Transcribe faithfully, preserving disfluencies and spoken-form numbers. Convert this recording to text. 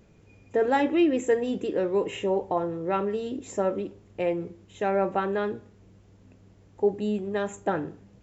the library recently did a roadshow on Ramli Sarip and Saravanan Gopinathan